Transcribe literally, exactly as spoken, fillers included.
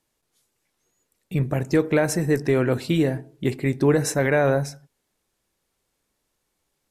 Impartió clases de teología y escrituras sagradas.